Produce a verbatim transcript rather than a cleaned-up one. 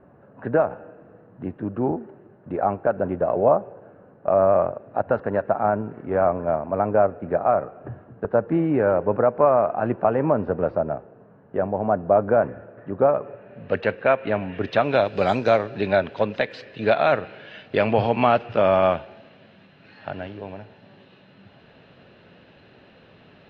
Kedah dituduh, diangkat dan didakwa uh, atas kenyataan yang uh, melanggar tiga R. Tetapi uh, beberapa ahli parlimen sebelah sana, yang Muhammad Bagan juga bercakap yang bercanggah berlanggar dengan konteks tiga R. Yang Muhammad uh, Hanayi mana?